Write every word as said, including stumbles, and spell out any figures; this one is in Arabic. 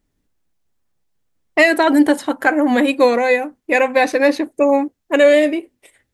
ايوه، تقعد انت تفكر هم هيجوا ورايا، يا ربي عشان انا شفتهم، انا مالي.